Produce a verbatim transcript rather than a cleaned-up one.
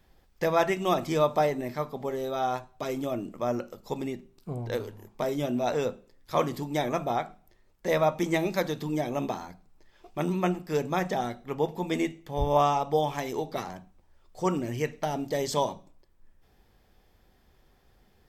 แต่ว่าเด็กน้อยที่ว่าไปนี่เขาก็บ่ได้ว่าไปย้อนว่าคอมมิวนิสต์เออไปย้อนว่าเออเขานี่ทุกข์ยากลำบากแต่ว่าเป็นหยังเขาจะทุกข์ยากลำบากมันมันเกิดมาจากระบบคอมมิวนิสต์เพราะว่าบ่ให้โอกาสคนน่ะเฮ็ดตามใจชอบ